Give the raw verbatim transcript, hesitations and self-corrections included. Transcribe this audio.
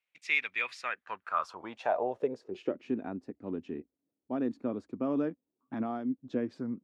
Of the Offsite Podcast, where we chat all things construction and technology. My name is Carlos Caballo. And I'm Jason